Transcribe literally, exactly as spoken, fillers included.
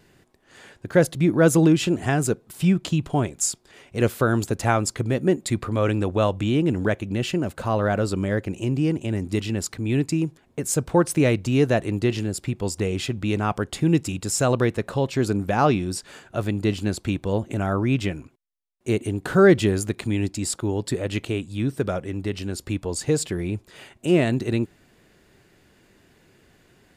The Crested Butte resolution has a few key points. It affirms the town's commitment to promoting the well-being and recognition of Colorado's American Indian and Indigenous community. It supports the idea that Indigenous Peoples Day should be an opportunity to celebrate the cultures and values of Indigenous people in our region. It encourages the community school to educate youth about Indigenous peoples' history, and it encourages